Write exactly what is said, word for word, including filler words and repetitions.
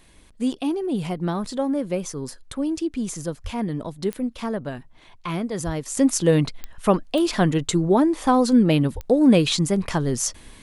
The enemy had mounted on their vessels twenty pieces of cannon of different caliber, and, as I have since learned, from eight hundred to one thousand men of all nations and colours.